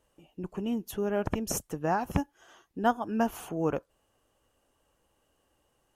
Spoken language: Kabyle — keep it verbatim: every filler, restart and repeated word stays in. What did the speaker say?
Nekkni netturar timsetbeɛt neɣ ma affur.